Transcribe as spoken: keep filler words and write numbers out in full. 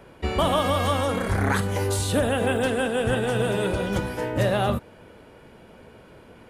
Schön.